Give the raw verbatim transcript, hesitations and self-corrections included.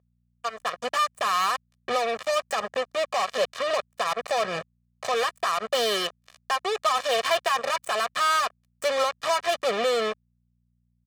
คำสั่งพิพากษาลงโทษจำคุกผู้ก่อเหตุทั้งหมดสามคนคนละสามปีแต่ผู้ก่อเหตุให้การรับสารภาพจึงลดโทษให้กึ่งหนึ่ง